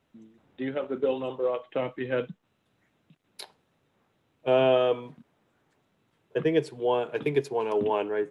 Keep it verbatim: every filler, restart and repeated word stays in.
Do you have the bill number off the top of your head? Um, I think it's one. I think it's one oh one, right?